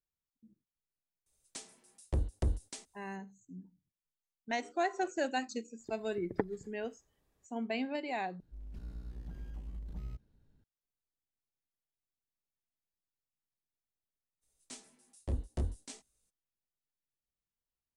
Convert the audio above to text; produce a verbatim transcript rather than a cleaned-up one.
Ah, sim. Mas quais são seus artistas favoritos? Os meus são bem variados.